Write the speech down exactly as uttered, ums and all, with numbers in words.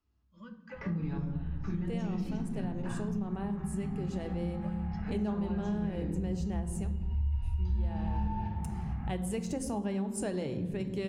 J'étais enfant, c'était la même chose. Ma mère disait que j'avais énormément euh, d'imagination. Puis, euh, elle disait que j'étais son rayon de soleil. Fait que